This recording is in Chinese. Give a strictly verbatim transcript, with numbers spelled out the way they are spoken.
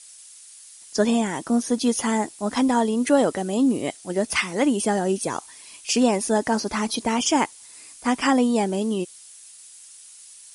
昨天呀，公司聚餐，我看到邻桌有个美女，我就踩了李逍遥一脚，使眼色告诉她去搭讪。她看了一眼美女，